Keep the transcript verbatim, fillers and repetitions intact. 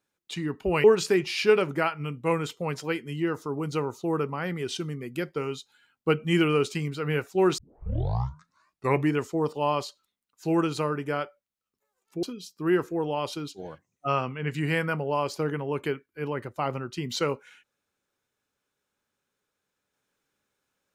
to your point, Florida State should have gotten bonus points late in the year for wins over Florida and Miami, assuming they get those. But neither of those teams, I mean, if Florida, that'll be their fourth loss. Florida's already got four, three or four losses. Four. Um, and if you hand them a loss, they're going to look at it like a five hundred team. So